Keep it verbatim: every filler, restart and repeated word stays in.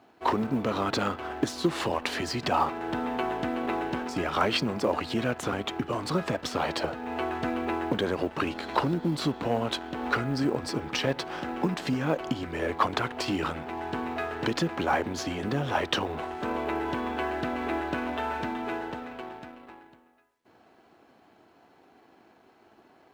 Kundenberater ist sofort für Sie da. Sie erreichen uns auch jederzeit über unsere Webseite. Unter der Rubrik Kundensupport können Sie uns im Chat und via E-Mail kontaktieren. Bitte bleiben Sie in der Leitung.